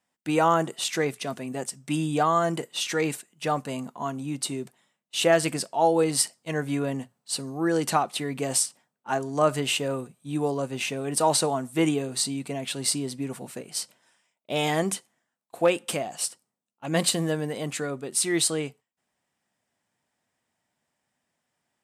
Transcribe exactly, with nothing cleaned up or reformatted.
Beyond Strafe Jumping. That's Beyond Strafe Jumping on YouTube. Shazzik is always interviewing some really top-tier guests. I love his show. You will love his show. It is also on video, so you can actually see his beautiful face. And QuakeCast. I mentioned them in the intro, but seriously,